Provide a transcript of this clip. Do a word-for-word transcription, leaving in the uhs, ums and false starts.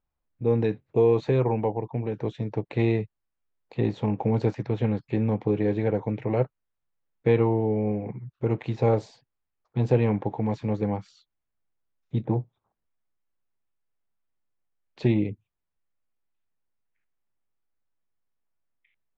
donde todo se derrumba por completo. Siento que, que son como esas situaciones que no podría llegar a controlar, pero, pero quizás pensaría un poco más en los demás. ¿Y tú? Sí,